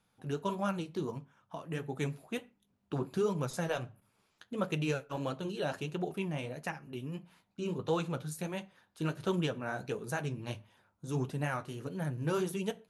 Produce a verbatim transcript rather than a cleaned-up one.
Đứa con ngoan lý tưởng họ đều có khiếm khuyết, tổn thương và sai lầm. Nhưng mà cái điều mà tôi nghĩ là khiến cái bộ phim này đã chạm đến tim của tôi khi mà tôi xem ấy, chính là cái thông điệp là kiểu gia đình này dù thế nào thì vẫn là nơi duy nhất